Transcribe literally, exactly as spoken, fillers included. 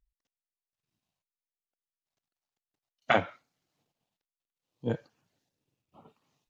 Ah, ja.